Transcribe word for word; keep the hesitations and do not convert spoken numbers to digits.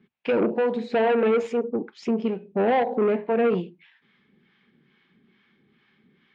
que o pôr do sol é mais cinco, cinco e pouco, né, por aí.